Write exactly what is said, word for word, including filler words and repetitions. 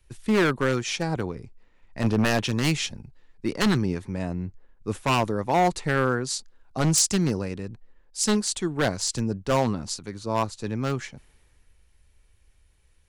Fear grows shadowy, and imagination, the enemy of men, the father of all terrors, unstimulated, sinks to rest in the dullness of exhausted emotion.